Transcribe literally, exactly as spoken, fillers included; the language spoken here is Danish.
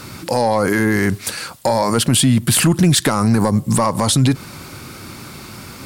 og, øh, og hvad skal man sige, beslutningsgangene var, var, var sådan lidt